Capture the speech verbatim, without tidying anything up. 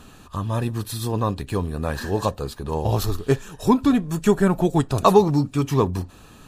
あまり仏像なんて興味がない人多かったですけど。ああ、そうですか。え、本当に仏教系の高校行ったんですか？あ、僕仏教中学仏